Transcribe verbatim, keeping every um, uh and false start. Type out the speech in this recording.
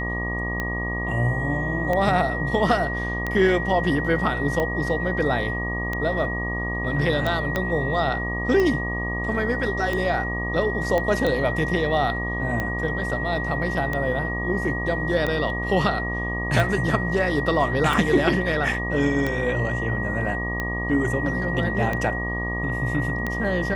อ๋อเพราะว่าเพราะว่าคือพอผีไปผ่านอุซบอุซบไม่เป็นไรแล้วแบบเหมือนเพลาน่ามันก็งงว่าเฮ้ยทำไมไม่เป็นไรเลยอ่ะแล้วอุซบก็เฉยแบบเท่ๆว่าเธอไม่สามารถทำให้ฉันอะไรนะรู้สึกย่ำแย่ได้หรอกเพราะว่าฉันจะย่ำแย่อยู่ตลอดเวลาอยู่แล้วยังไงล่ะเออโอเคผมจำได้แล้วคืออุซบมันดิ่งดาวจัดใช่